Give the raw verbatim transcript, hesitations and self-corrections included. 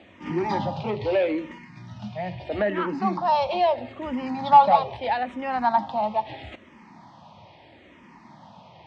Signorina, c'ha freddo lei? Eh? Sta meglio così? Dunque, io, scusi, mi rivolgo alla signora dalla chiesa.